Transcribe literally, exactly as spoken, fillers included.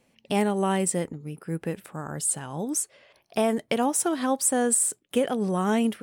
analyze it and regroup it for ourselves. And it also helps us get aligned